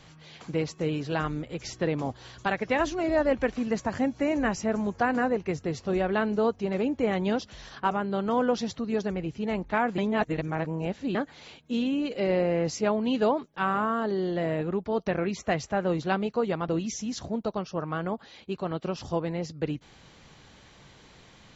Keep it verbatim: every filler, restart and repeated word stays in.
de este Islam extremo. Para que te hagas una idea del perfil de esta gente, Nasser Mutana, del que te estoy hablando, tiene veinte años, abandonó los estudios de medicina en Cardiff y eh, se ha unido al grupo terrorista Estado Islámico llamado ISIS junto con su hermano y con otros jóvenes británicos.